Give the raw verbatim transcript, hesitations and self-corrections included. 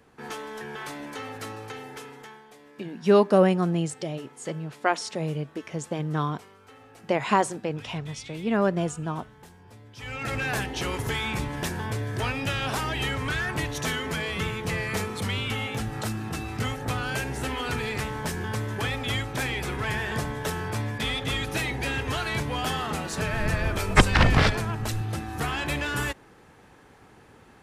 You're going on these dates and you're frustrated because they're not, there hasn't been chemistry, you know, and there's not. Children at your feet, wonder how you manage to make ends meet. Who finds the money when you pay the rent? Did you think that money was heaven sent? Friday night.